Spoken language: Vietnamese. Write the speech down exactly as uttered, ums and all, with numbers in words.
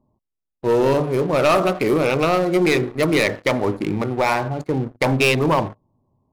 Ừ, hiểu rồi đó, nó kiểu là nó giống như giống như là trong mọi chuyện manh qua nó trong trong game đúng không?